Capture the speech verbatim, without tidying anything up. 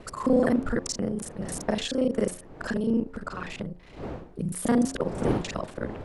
cool impertinence, and especially this cunning precaution, incensed old Lady Chelford.